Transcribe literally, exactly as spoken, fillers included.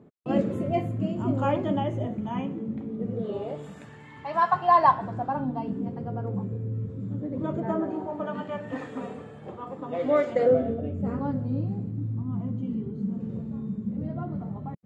Ang card na is F nine. Yes. Ay, mapakilala ko to sa barangay na taga-Barungan. Hindi ko kita maging kung walang agad. Mortal. Saan eh? Mga L G Us.